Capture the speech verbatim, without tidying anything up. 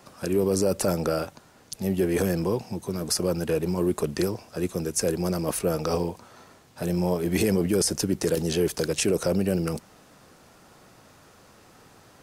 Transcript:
aribo bazatanga n'ibyo bihembo nkuko nagusobanurira, harimo record deal ariko ndetse harimo n'amafaranga, aho harimo ibihembo byose tubiteranyije bifite agaciro ka miliyoni mirongo